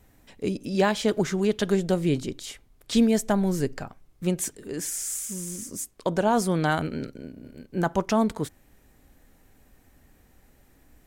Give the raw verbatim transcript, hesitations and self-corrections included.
Ja się usiłuję czegoś dowiedzieć. Kim jest ta muzyka? Więc od razu na, na początku